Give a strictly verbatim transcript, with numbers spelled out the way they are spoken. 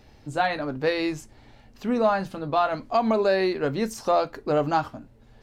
Zayin Amud Beis, three lines from the bottom. Amar le Rav Yitzchak le Rav Nachman.